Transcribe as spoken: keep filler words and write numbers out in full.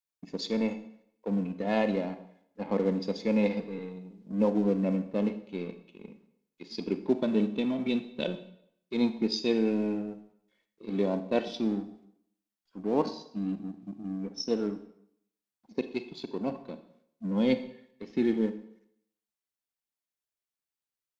organizaciones comunitarias, las organizaciones eh, no gubernamentales que, que, que se preocupan del tema ambiental tienen que ser, eh, levantar su, su voz y, y, y hacer, hacer que esto se conozca. No es decir,